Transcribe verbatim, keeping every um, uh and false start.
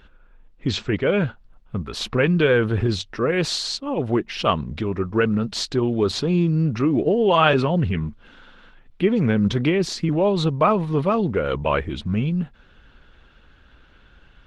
His figure, and the splendour of his dress, of which some gilded remnants still were seen, drew all eyes on him, giving them to guess he was above the vulgar by his mien.